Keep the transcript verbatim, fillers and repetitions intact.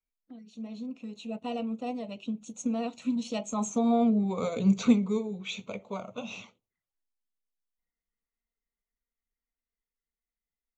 Ouais, j'imagine que tu vas pas à la montagne avec une petite Smurf ou une Fiat cinq cents ou, heu, une Twingo ou je sais pas quoi.